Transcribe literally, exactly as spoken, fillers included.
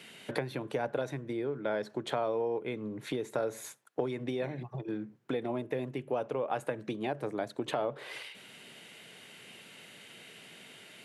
Una canción que ha trascendido, la he escuchado en fiestas hoy en día, en el pleno veinte veinticuatro, hasta en piñatas la he escuchado.